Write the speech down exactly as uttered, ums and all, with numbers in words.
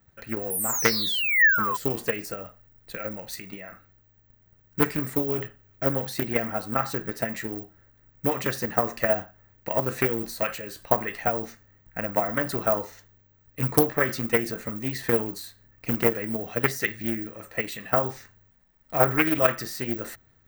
your mappings and your source data to OMOP C D M. Looking forward, OMOP C D M has massive potential, not just in healthcare, but other fields such as public health and environmental health. Incorporating data from these fields can give a more holistic view of patient health. I would really like to see the